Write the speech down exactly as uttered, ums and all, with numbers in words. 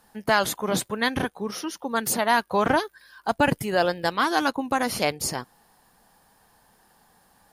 presentar els corresponents recursos començarà a córrer a partir de l'endemà de la compareixença.